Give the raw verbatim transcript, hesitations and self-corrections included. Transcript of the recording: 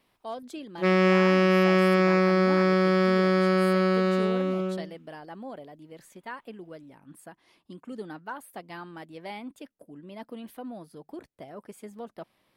Oggi il Mardi Gras è un festival annuale che dura diciassette giorni e celebra l'amore, la diversità e l'uguaglianza. Include una vasta gamma di eventi e culmina con il famoso corteo che si è svolto a